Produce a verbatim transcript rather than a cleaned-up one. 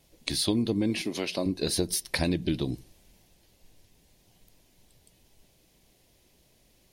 Gesunder Menschenverstand ersetzt keine Bildung.